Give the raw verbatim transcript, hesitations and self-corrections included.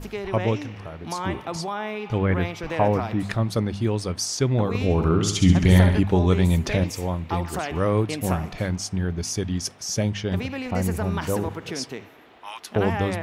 public and private schools. The latest policy comes on the heels of similar orders to ban people living in tents along dangerous roads or in tents near the city's sanctioned tiny home buildings. Hold those